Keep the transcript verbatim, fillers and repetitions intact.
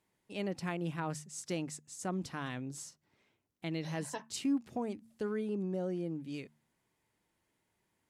in a tiny house stinks sometimes, and it has two point three million views.